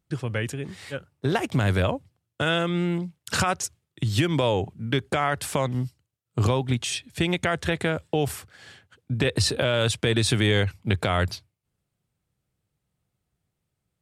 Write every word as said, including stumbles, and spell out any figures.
ieder geval beter in. Ja. Lijkt mij wel. Um, gaat Jumbo de kaart van Roglic vingerkaart trekken? Of de, uh, spelen ze weer de kaart